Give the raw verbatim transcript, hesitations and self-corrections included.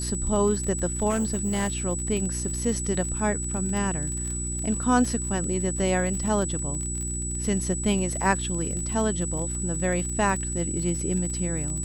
supposed that the forms of natural things subsisted apart from matter, and consequently that they are intelligible, since a thing is actually intelligible from the very fact that it is immaterial.